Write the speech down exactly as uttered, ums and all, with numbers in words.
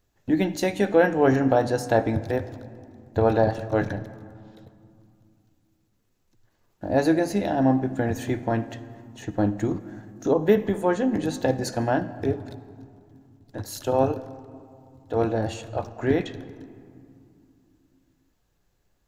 You can check your current version by just typing pip double dash version. As you can see, I am on pip twenty-three point three point two. To update pip version, you just type this command pip install double dash upgrade.